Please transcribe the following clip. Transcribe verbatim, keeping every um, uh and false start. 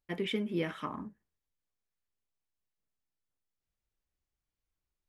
对身体也好。